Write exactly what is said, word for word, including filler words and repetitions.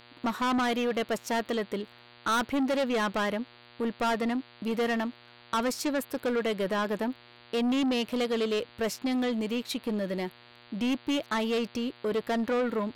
മഹാമാരിയുടെ പശ്ചാത്തലത്തിൽ ആഭ്യന്തര വ്യാപാരം, ഉൽപാദനം, വിതരണം, അവശ്യവസ്തുക്കളുടെ ഗതാഗതം എന്നീ മേഖലകളിലെ പ്രശ്നങ്ങൾ നിരീക്ഷിക്കുന്നതിന് D P I I T ഒരു കൺട്രോൾ റൂം